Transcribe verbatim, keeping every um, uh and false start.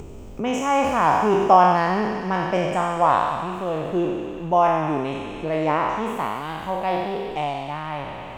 ไม่ใช่ค่ะคือตอนนั้นมันเป็นจังหวะที่เฟิร์นคือบอลอยู่ในระยะที่สามารถเข้าใกล้พี่แอนได้